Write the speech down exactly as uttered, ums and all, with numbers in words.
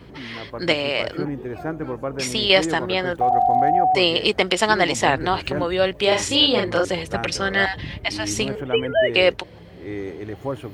Una participación de, interesante por parte del sí, están viendo otros convenios sí, y te empiezan a analizar, ¿no? Es que movió el pie así, entonces esta persona, eso es sí, no es solamente que eh, el esfuerzo